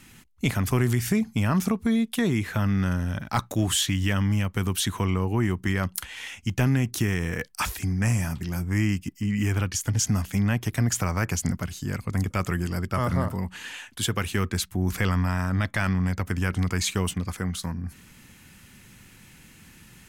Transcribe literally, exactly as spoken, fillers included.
Είχαν θορυβηθεί οι άνθρωποι και είχαν ε, ακούσει για μία παιδοψυχολόγο η οποία ήταν και Αθηναία, δηλαδή η έδρα της ήταν στην Αθήνα και έκανε εξτραδάκια στην επαρχία, έρχονταν και τα έτρωγε, δηλαδή τα έπαιρνε από τους επαρχιώτες που θέλαν να, να κάνουν τα παιδιά τους, να τα ισιώσουν, να τα φέρουν στον...